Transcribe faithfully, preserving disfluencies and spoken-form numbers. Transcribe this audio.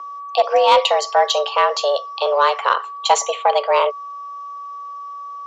It re-enters Bergen County in Wyckoff just before the Grand